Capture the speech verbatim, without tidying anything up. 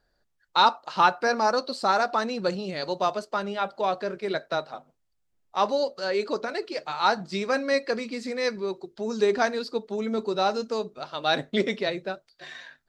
आप हाथ पैर मारो तो सारा पानी वही है, वो वापस पानी आपको आकर के लगता था। अब वो एक होता ना कि आज जीवन में कभी किसी ने पूल देखा नहीं, उसको पूल में कुदा दो तो हमारे लिए क्या ही था।